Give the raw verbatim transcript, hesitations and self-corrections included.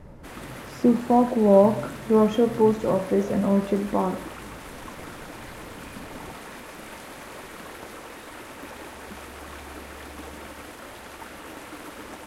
Suffolk Walk, Rochor Post Office and Orchard Park.